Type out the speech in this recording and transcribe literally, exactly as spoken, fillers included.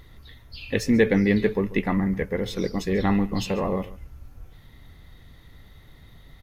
Es independiente políticamente, pero se le considera muy conservador.